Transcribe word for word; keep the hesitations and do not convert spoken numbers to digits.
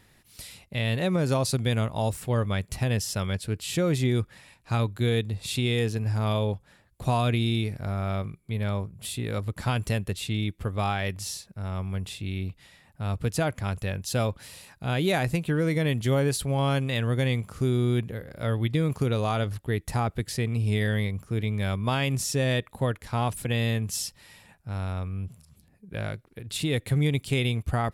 And Emma has also been on all four of my tennis summits, which shows you how good she is and how quality, um, you know, she of a content that she provides um, when she uh, puts out content. So, uh, yeah, I think you're really going to enjoy this one, and we're going to include, or, or we do include a lot of great topics in here, including uh, mindset, court confidence, um, uh, communicating properly.